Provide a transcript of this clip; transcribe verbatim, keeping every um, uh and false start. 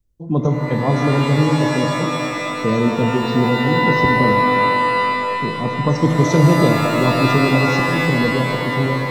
मतलब advance level का नहीं है, मतलब उसको तैयारी कर जो चाहिए रहती है तो सिंपल है। तो आपके पास कुछ क्वेश्चन है क्या जो आप पूछोगे मेरे से, फिर मैं भी आपको पूछूंगा।